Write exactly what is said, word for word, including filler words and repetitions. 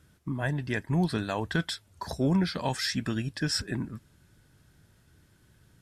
Meine Diagnose lautet chronische Aufschieberitis in